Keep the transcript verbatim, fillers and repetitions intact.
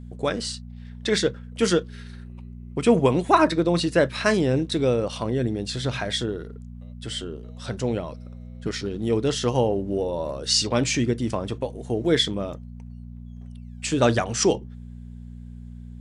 关系。这个是就是我觉得文化这个东西在攀岩这个行业里面其实还是就是很重要的。就是有的时候我喜欢去一个地方，就包括为什么去到阳朔，